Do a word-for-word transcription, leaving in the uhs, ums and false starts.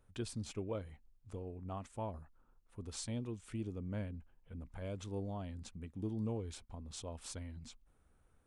distanced away, though not far, for the sandaled feet of the men and the pads of the lions make little noise upon the soft sands.